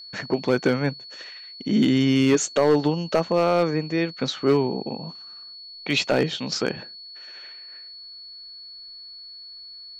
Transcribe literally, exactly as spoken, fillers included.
completamente. E esse tal aluno estava a vender, penso eu, cristais, não sei.